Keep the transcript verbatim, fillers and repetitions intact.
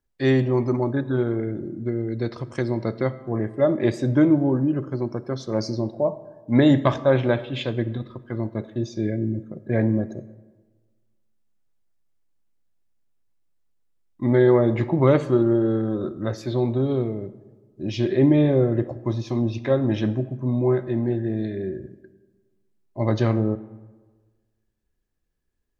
et ils lui ont demandé de, de- d'être présentateur pour les Flammes. Et c'est de nouveau lui le présentateur sur la saison trois, mais il partage l'affiche avec d'autres présentatrices et animateurs. Et animateurs. Mais ouais, du coup, bref, euh, la saison deux, euh, j'ai aimé euh, les propositions musicales, mais j'ai beaucoup moins aimé les, on va dire le,